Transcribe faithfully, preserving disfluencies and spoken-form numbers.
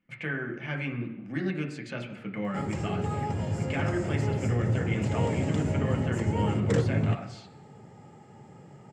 After having really good success with Fedora, we thought, we gotta replace this Fedora thirty install either with Fedora thirty-one or CentOS.